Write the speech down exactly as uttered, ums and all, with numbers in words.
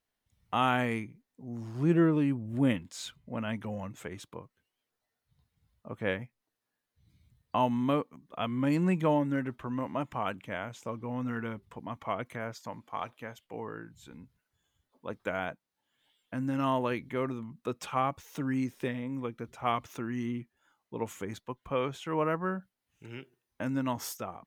I literally wince when I go on Facebook. Okay. I'll mo- I mainly go on there to promote my podcast. I'll go on there to put my podcast on podcast boards and like that. And then I'll like go to the, the top three thing, like the top three little Facebook posts or whatever. Mm-hmm. And then I'll stop.